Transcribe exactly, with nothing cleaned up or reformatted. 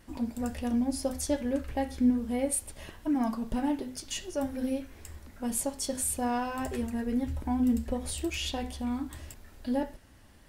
Donc on va clairement sortir le plat qui nous reste. Ah mais on a encore pas mal de petites choses en vrai. On va sortir ça et on va venir prendre une portion chacun. Là.